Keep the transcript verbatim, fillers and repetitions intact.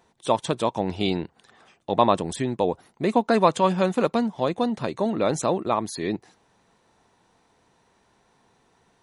作出咗貢獻。奧巴馬仲宣布，美國計劃再向菲律賓海軍提供兩艘艦船。